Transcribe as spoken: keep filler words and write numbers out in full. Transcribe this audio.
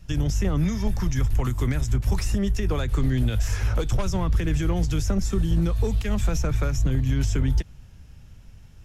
Dénoncer un nouveau coup dur pour le commerce de proximité dans la commune. Trois ans après les violences de Sainte-Soline, aucun face-à-face n'a eu lieu ce week-end.